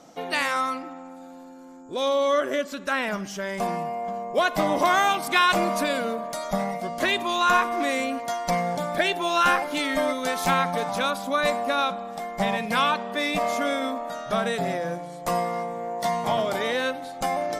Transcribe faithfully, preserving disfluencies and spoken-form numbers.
Down, Lord, it's a damn shame what the world's gotten to for people like me, people like you. Wish I could just wake up and it not be true, but it is. Oh, it is.